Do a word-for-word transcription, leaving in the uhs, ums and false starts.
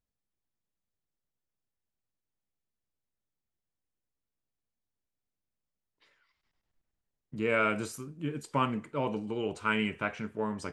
Yeah, just it's fun. All the little tiny infection forms like